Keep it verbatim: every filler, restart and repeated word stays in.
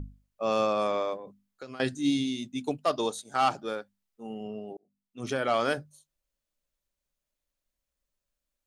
uh, canais de, de computador, assim, hardware, no, no geral, né?